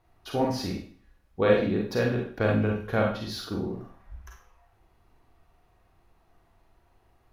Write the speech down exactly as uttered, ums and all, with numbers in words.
Swansea, where he attended Bandon County School.